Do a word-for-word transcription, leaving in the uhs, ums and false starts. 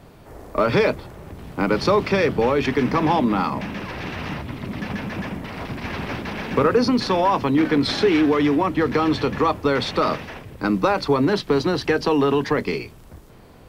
A hit. And it's okay, boys. You can come home now. But it isn't so often you can see where you want your guns to drop their stuff. And that's when this business gets a little tricky.